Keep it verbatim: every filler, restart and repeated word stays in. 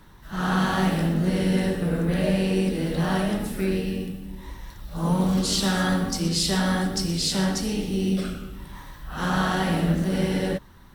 I am liberated, I am free. Om Shanti, Shanti, Shanti. I am liberated.